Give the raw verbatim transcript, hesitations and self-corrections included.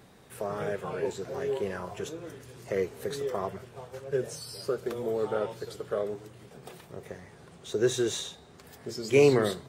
five, or is it like, you know, just, hey, fix the problem? It's, I think, more about fix the problem. Okay. So this is, this is game room.